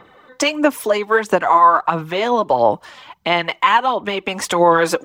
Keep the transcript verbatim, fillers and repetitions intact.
the flavors that are available in adult vaping stores